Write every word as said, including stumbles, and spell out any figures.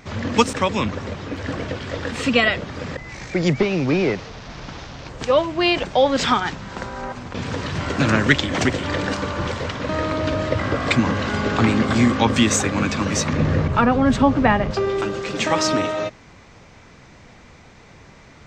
What's the problem? Forget it. But you're being weird. You're weird all the time. No, no, Ricky, Ricky. Come on. I mean, you obviously want to tell me something. I don't want to talk about it. You can trust me.